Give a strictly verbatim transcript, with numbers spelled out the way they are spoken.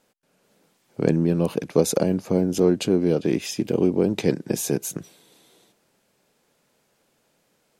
Wenn mir noch etwas einfallen sollte, werde ich Sie darüber in Kenntnis setzen.